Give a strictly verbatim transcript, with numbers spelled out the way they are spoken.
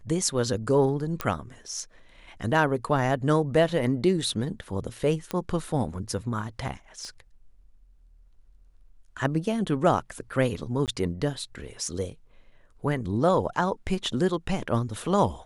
This was a golden promise, and I required no better inducement for the faithful performance of my task. I began to rock the cradle most industriously, when lo, out pitched little Pet on the floor.